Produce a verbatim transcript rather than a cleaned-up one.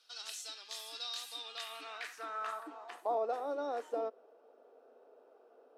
مولانا حسن مولانا حسن